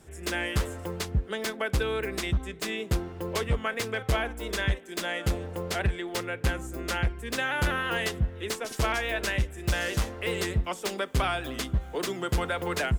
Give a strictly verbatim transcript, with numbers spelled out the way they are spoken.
Tonight, menga badori nitidi. Oh, you manning my party night tonight. I really wanna dance tonight tonight. It's a fire night tonight. Eh, eh, osong be pali, odung be boda boda.